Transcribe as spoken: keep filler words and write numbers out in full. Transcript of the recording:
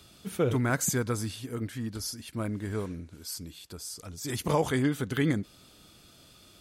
Du merkst ja, dass ich irgendwie, dass ich mein Gehirn ist nicht das alles. Ich brauche Hilfe dringend.